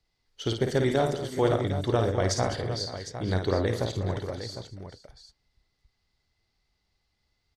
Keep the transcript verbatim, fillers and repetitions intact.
Su especialidad fue la pintura de paisajes y naturalezas muertas.